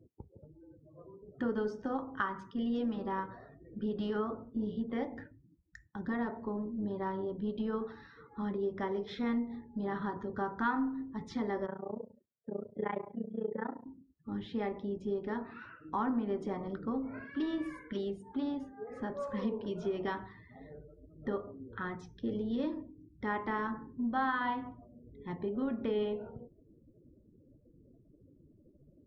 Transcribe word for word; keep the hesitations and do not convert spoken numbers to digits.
तो दोस्तों आज के लिए मेरा वीडियो यही तक। अगर आपको मेरा ये वीडियो और ये कलेक्शन, मेरा हाथों का काम अच्छा लगा हो तो लाइक कीजिएगा और शेयर कीजिएगा और मेरे चैनल को प्लीज़ प्लीज़ प्लीज़ सब्सक्राइब कीजिएगा। तो आज के लिए tata bye, happy good day.